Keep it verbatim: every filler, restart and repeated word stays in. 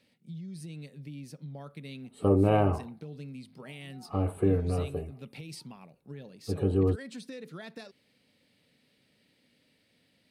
using these marketing so now and building these brands. I fear nothing. The PACE model, really. So because it was, if you're interested, if you're at that